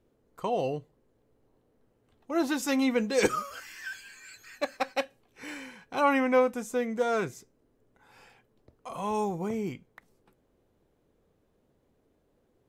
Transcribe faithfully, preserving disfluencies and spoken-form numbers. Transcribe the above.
Coal? What does this thing even do? I don't even know what this thing does. Oh, wait.